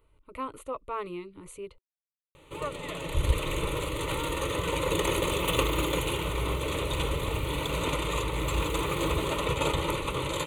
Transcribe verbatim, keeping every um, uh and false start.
I can't stop banning, I said.